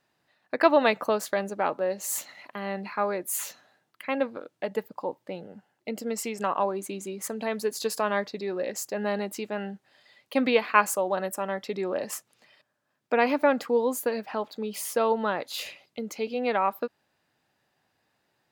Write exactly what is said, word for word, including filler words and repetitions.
a couple of my close friends about this and how it's kind of a difficult thing. Intimacy is not always easy. Sometimes it's just on our to-do list, and then it's even can be a hassle when it's on our to-do list. But I have found tools that have helped me so much in taking it off of